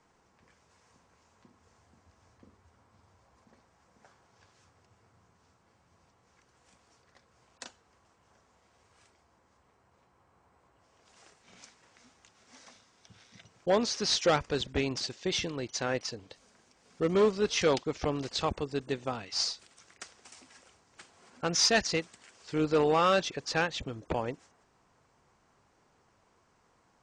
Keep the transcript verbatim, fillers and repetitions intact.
Once the strap has been sufficiently tightened, remove the choker from the top of the device and set it through the large attachment point